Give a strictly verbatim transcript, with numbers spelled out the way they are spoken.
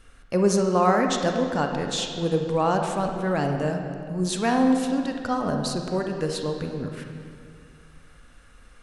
It was a large double cottage with a broad front veranda whose round fluted columns supported the sloping roof.